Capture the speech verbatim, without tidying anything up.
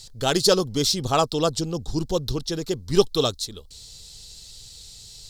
গাড়িচালক বেশি ভাড়া তোলার জন্য ঘুরপথ ধরছে দেখে বিরক্ত লাগছিল।